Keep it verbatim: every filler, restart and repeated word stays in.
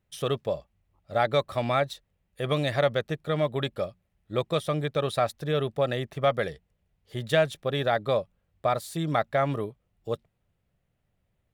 ସ୍ୱରୂପ, ରାଗ ଖମାଜ୍ ଏବଂ ଏହାର ବ୍ୟତିକ୍ରମଗୁଡ଼ିକ ଲୋକ ସଙ୍ଗୀତରୁ ଶାସ୍ତ୍ରୀୟ ରୂପ ନେଇଥିବାବେଳେ ହିଜାଜ୍ ପରି ରାଗ ପାର୍ସି ମାକାମ୍‌ରୁ ଉତ୍ ।